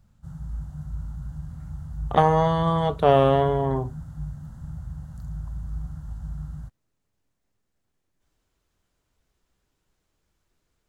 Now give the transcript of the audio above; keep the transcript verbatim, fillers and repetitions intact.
Ah, tá.